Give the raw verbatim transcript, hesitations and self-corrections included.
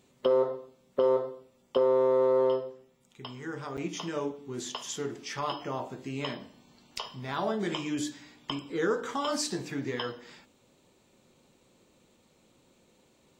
Can you hear how each note was sort of chopped off at the end? Now I'm going to use the air constant through there